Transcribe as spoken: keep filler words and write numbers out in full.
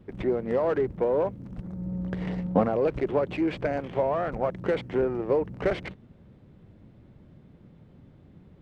At you in your depot, when I look at what you stand for and what Christopher, the vote Christopher